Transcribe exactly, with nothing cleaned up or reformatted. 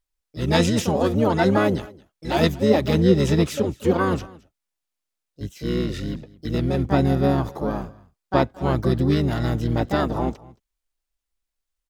Les nazis sont revenus en Allemagne. La F D a gagné les élections de Thuringe. Pitié, Gib, il est même pas neuf heures, quoi. Pas de point Godwin un lundi matin de rentre.